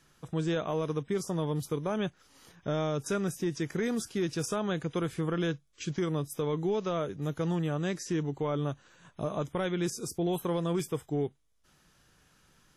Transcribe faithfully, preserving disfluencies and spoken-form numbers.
В музее Алларда Пирсона в Амстердаме. Ценности эти крымские, те самые, которые в феврале две тысячи четырнадцатого года, накануне аннексии буквально, отправились с полуострова на выставку